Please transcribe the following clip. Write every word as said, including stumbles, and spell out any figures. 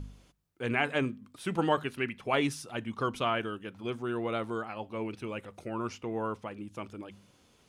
and that and supermarkets maybe twice. I do curbside or get delivery or whatever. I'll go into like a corner store if I need something like